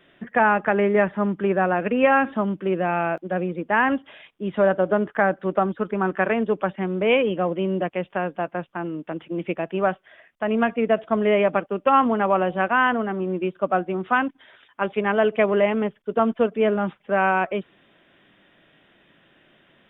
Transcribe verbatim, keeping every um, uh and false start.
que Calella s'ompli d'alegria, s'ompli de, de visitants i sobretot doncs, que tothom sortim al carrer, ens ho passem bé i gaudim d'aquestes dates tan, tan significatives. Tenim activitats, com li deia, per tothom, una bola gegant, una minidisco pels infants. Al final el que volem és que tothom surti al nostre eix